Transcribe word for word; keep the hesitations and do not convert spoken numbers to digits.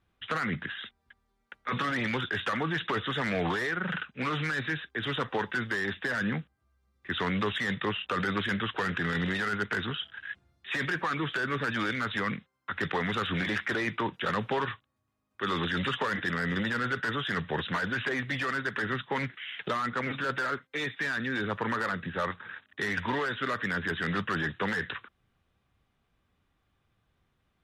trámites. Nosotros dijimos, estamos dispuestos a mover unos meses esos aportes de este año, que son doscientos, tal vez doscientos cuarenta y nueve mil millones de pesos, siempre y cuando ustedes nos ayuden, Nación, a que podemos asumir el crédito, ya no por pues los doscientos cuarenta y nueve mil millones de pesos, sino por más de seis billones de pesos con la banca multilateral este año, y de esa forma garantizar el grueso de la financiación del proyecto Metro.